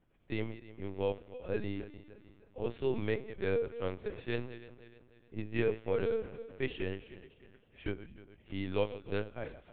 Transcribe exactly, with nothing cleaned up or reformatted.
team involved early also make the transaction easier for the patient should he lost the eye.